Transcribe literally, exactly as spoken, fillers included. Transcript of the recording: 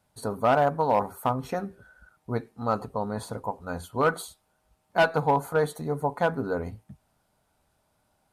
is a variable or function with multiple misrecognized words. Add the whole phrase to your vocabulary.